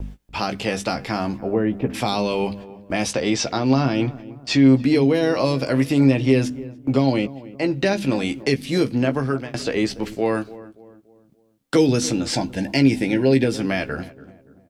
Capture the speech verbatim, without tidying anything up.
podcast dot com, where you could follow Master Ace online to be aware of everything that he has going. And definitely, if you have never heard Master Ace before, go listen to something, anything. It really doesn't matter.